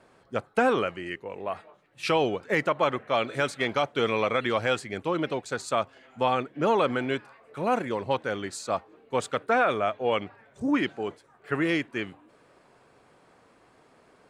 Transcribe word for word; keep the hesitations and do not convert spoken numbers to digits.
Ja tällä viikolla show ei tapahdukaan Helsingin kattojonalla Radio Helsingin toimituksessa, vaan me olemme nyt Clarion hotellissa, koska täällä on huiput creative